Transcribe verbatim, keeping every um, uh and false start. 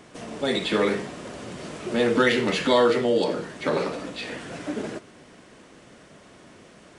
Thank you, Charlie. Man, it brings me my scars and my water. Charlie Hodge.